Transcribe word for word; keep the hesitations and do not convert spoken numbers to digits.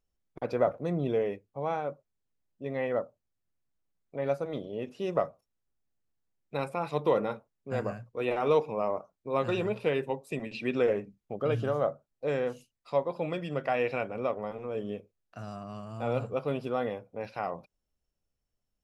อาจจะแบบไม่มีเลยเพราะว่ายังไงแบบในรัศมีที่แบบนาซาเขาตรวจนะในแบบอ่าฮะระยะโลกของเราอ่ะเราก็ยังอ่าฮะไม่เคยพบสิ่งมีชีวิตเลยผมก็เลยคิดอืมว่าแบบเออเขาก็คงไม่บินมาไกลขนาดนั้นหรอกมั้งอะไรอย่างเงี้ยอ๋ออ่าแล้วแล้วคุณคิดว่าไงในข่าว